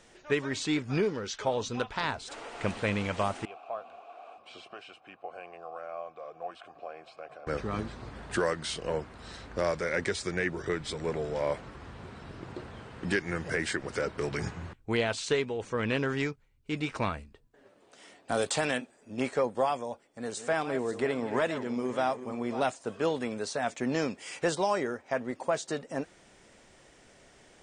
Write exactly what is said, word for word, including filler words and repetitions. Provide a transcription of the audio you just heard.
They've received numerous calls in the past complaining about the apartment. Suspicious people hanging around, uh, noise complaints, that kind of drugs. Drugs. Oh, uh, the, I guess the neighborhood's a little uh, getting impatient with that building. We asked Sable for an interview. He declined. Now, the tenant, Nico Bravo, and his family were getting ready to move out when we left the building this afternoon. His lawyer had requested an